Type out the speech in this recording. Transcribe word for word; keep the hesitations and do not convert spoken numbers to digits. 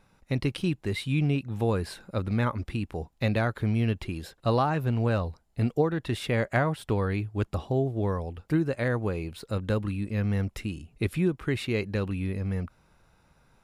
and to keep this unique voice of the mountain people and our communities alive and well in order to share our story with the whole world through the airwaves of W M M T. If you appreciate W M M T,